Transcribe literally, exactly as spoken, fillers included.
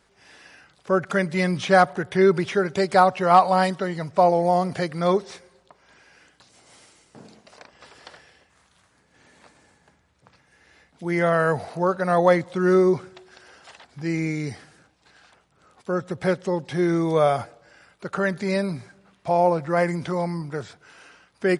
First Corinthians chapter two. Be sure to take out your outline so you can follow along, take notes. We are working our way through the first epistle to uh, the Corinthians. Paul is writing to them to speak